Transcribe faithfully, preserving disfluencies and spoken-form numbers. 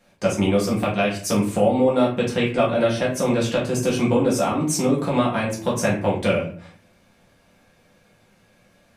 Das Minus im Vergleich zum Vormonat beträgt laut einer Schätzung des Statistischen Bundesamts null Komma eins Prozentpunkte.